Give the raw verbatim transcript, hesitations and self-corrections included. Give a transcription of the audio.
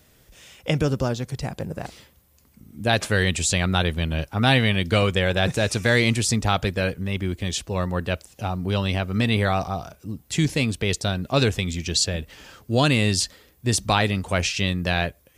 And Bill de Blasio could tap into that. That's very interesting. I'm not even gonna. I'm not even gonna go there. That's that's a very interesting topic that maybe we can explore in more depth. Um, we only have a minute here. I'll, I'll, two things based on other things you just said. One is this Biden question that